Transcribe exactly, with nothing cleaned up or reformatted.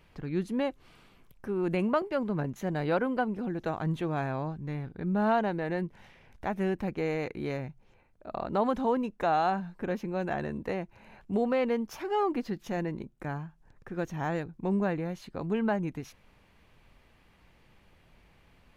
들어. 요즘에 그 냉방병도 많잖아. 여름 감기 걸려도 안 좋아요. 네, 웬만하면은 따뜻하게 예. 어, 너무 더우니까 그러신 건 아는데 몸에는 차가운 게 좋지 않으니까 그거 잘 몸 관리하시고 물 많이 드시고.